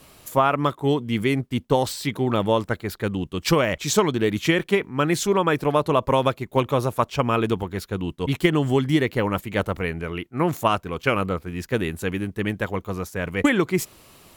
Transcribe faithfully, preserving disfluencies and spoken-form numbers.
farmaco diventi tossico una volta che è scaduto. Cioè, ci sono delle ricerche, ma nessuno ha mai trovato la prova che qualcosa faccia male dopo che è scaduto. Il che non vuol dire che è una figata prenderli. Non fatelo, c'è una data di scadenza, evidentemente a qualcosa serve. Quello che